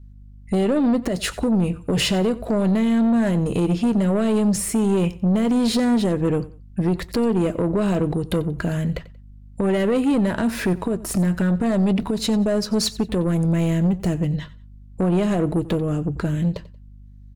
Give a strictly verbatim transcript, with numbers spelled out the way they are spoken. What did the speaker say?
Reero omu mita kikumi oshare koona y'amaani eri haihi na Y M C A nari ijanjabiro Victoria ogw'aha ruguuto Buganda. Orabe haihi na Africa na Kampala Medical Chambers Hospital bwanyima ya mita bina ori aha ruguuto rwa Buganda.